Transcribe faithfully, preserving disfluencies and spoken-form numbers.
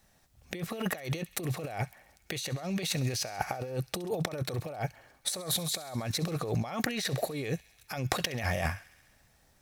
बेफोर गाइडेड टुरफोरा बेसेबां बेसेन गोसा आरो टुर अपारेटरफोरा सरासनस्रा मानसिफोरखौ माबोरै सोबख'यो आं फोथायनो हाया।